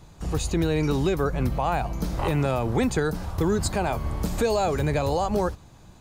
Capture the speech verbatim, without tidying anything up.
for stimulating the liver and bile. In the winter, the roots kind of fill out and they got a lot more